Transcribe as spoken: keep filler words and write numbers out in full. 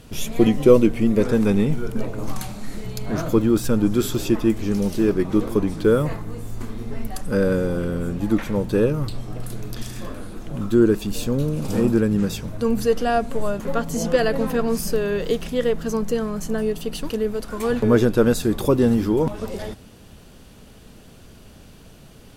Je suis producteur depuis une vingtaine d'années. D'accord. Je produis au sein de deux sociétés que j'ai montées avec d'autres producteurs, euh, du documentaire, de la fiction et de l'animation. Donc vous êtes là pour, pour participer à la conférence euh, écrire et présenter un scénario de fiction. Quel est votre rôle ? Moi j'interviens sur les trois derniers jours. Okay.